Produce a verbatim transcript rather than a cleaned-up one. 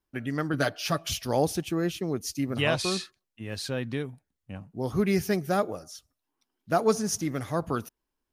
Do you remember that Chuck Stroll situation with Stephen yes. Harper? Yes, I do. Yeah. Well, who do you think that was? That wasn't Stephen Harper